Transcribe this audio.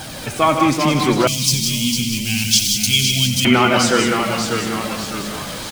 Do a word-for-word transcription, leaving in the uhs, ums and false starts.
I thought these teams were relatively evenly matched. Game one, not necessarily, not necessarily, not necessarily.